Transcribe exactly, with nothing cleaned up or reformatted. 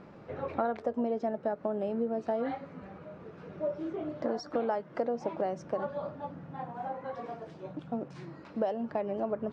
और अब तक मेरे चैनल पे आप लोग नए व्यूअर्स आए तो इसको लाइक करो, सब्सक्राइब करो और बेल आइकन का बटन